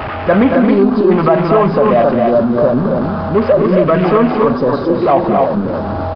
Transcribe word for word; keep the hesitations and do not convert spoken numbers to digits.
Damit die Ideen zur Innovation verwertet werden können, muss ein Innovationsprozess durchlaufen werden.